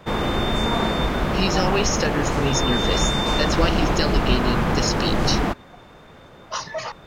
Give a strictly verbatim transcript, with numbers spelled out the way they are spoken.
He's always stutters when he's nervous. That's why he's delegated the speech.